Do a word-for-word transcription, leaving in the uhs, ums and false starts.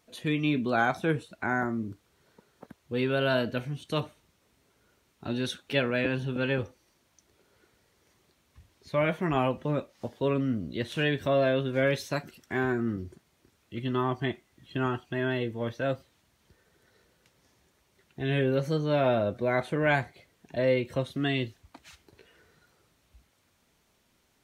two new blasters and a wee bit of different stuff. I'll just get right into the video. Sorry for not up uploading yesterday because I was very sick and you cannot make you cannot make my voice out. Anyway, this is a blaster rack, a custom made.